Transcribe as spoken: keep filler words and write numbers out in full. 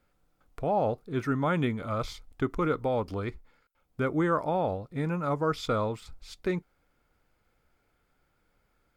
Paul is reminding us, to put it baldly, that we are all, in and of ourselves, stink.